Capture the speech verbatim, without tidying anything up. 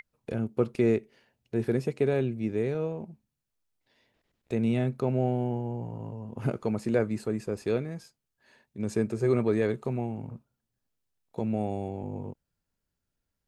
eh, porque la diferencia es que era el video, tenían como, como así las visualizaciones, y no sé, entonces uno podía ver como, como